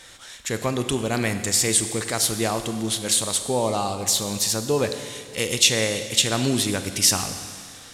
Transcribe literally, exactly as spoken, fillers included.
Cioè quando tu veramente sei su quel cazzo di autobus verso la scuola, verso non si sa dove, e, e, c'è, e c'è la musica che ti salva.